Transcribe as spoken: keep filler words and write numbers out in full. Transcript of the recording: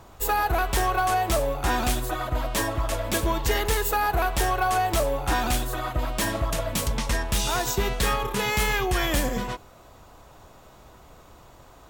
Sara kura weno ah. Digo chini sara kura weno ah. Ashitore.